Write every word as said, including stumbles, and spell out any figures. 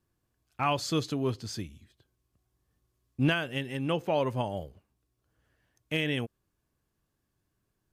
our sister was deceived. Not and, and no fault of her own. And in